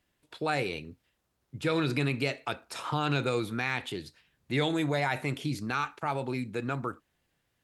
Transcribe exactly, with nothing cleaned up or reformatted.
playing, Jonah's going to get a ton of those matches. The only way I think he's not probably the number